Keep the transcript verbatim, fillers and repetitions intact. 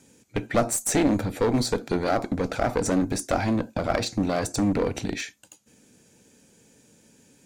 Mit Platz zehn im Verfolgungswettbewerb übertraf er seine bis dahin erreichten Leistungen deutlich.